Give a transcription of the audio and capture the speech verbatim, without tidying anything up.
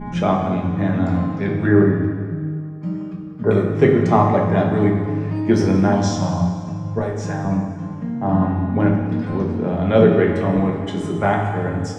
shocking, and uh, it really, the thicker top like that really gives it a nice, uh, bright sound. Um, when it, with uh, another great tone, which is the back here, and it's